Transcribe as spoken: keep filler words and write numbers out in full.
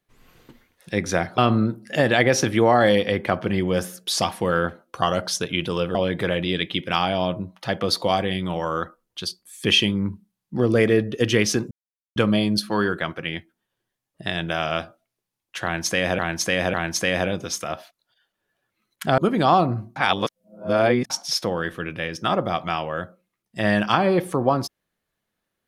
Exactly. Um, and I guess if you are a, a company with software products that you deliver, probably a good idea to keep an eye on typo squatting or just phishing related adjacent domains for your company, and uh, try and stay ahead, try and stay ahead, try and stay ahead of this stuff. Uh, moving on, the story for today is not about malware, and I, for once,